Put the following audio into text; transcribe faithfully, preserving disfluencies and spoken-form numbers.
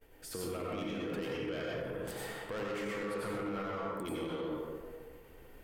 So now we need to take it back. Burning shirts coming out, you know.